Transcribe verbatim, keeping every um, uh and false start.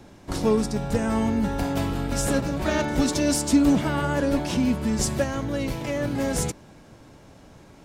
Closed it down. He said the rent was just too high to keep his family in this